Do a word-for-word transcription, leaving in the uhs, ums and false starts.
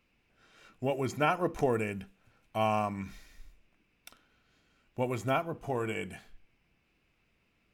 What was not reported, um, what was not reported